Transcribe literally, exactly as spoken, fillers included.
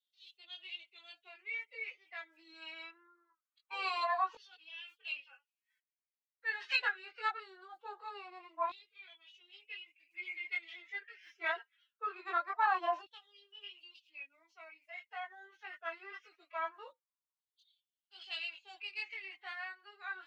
sistemas de gestión actualmente y también eh, hago asesoría a empresas. Pero es que también estoy aprendiendo un poco de, de lenguaje de programación y de inteligencia artificial, porque creo que para allá se está moviendo la industria, ¿no? O sea, ahorita estamos, se está diversificando, o sea, el enfoque que se le está dando a los